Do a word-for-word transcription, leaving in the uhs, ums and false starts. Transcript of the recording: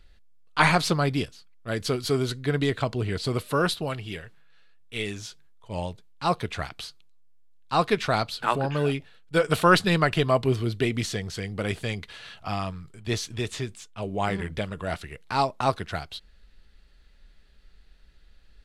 I have some ideas, right? So, so there's going to be a couple here. So the first one here is called Alcatraps. Alcatraps, Alcatrap. formerly the, the first name I came up with was Baby Sing Sing, but I think um, this this hits a wider mm. demographic. Al, Alcatraps.